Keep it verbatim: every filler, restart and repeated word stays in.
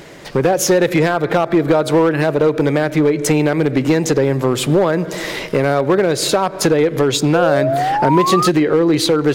With that said, if you have a copy of God's Word and have it open to Matthew eighteen, I'm going to begin today in verse one. And uh, we're going to stop today at verse nine. I mentioned to the early service